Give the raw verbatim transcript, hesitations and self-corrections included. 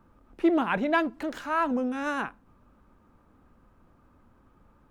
พี่หมาที่นั่งข้างๆมึงอ่ะ